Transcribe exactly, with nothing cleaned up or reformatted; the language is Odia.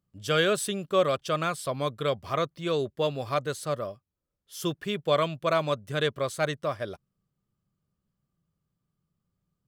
ଜୟସୀଙ୍କ ରଚନା ସମଗ୍ର ଭାରତୀୟ ଉପମହାଦେଶର ସୁଫି ପରମ୍ପରା ମଧ୍ୟରେ ପ୍ରସାରିତ ହେଲା ।